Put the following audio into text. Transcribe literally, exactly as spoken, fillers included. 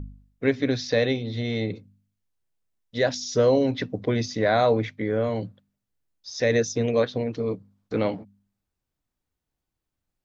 Prefiro série de, de ação, tipo policial, espião. Série assim, não gosto muito, não.